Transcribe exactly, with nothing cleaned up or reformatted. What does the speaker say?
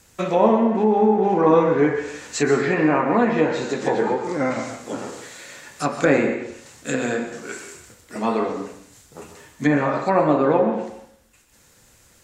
C'est le général Boulanger à cette époque. Après, euh, la Madelon. Mais con la Madelon,